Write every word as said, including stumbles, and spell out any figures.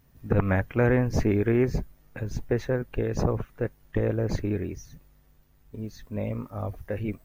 The Maclaurin series, a special case of the Taylor series, is named after him.